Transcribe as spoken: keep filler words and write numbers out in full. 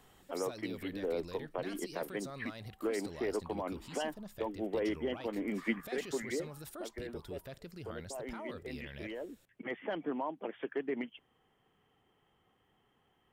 Slightly over a decade later, Nazi efforts online had crystallized into a cohesive and effective digital right. Fascists were some of the first people to effectively harness the power of the internet.